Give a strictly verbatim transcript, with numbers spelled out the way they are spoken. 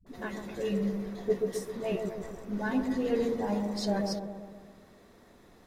and came with its snake, mind-clearing light just